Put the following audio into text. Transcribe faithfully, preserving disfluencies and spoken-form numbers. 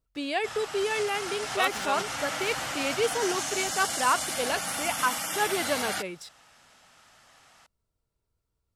Peer to peer landing platform कतेक तेजीसँ लोकप्रियता प्राप्त कयलक से आश्चर्यजनक अछि।